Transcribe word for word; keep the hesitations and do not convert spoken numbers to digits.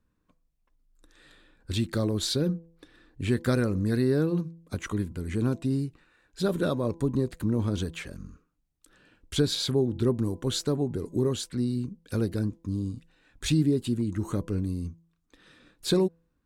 Říkalo se, že Karel Myriel, ačkoliv byl ženatý, zavdával podnět k mnoha řečem. Přes svou drobnou postavu byl urostlý, elegantní, přívětivý, duchaplný. Celou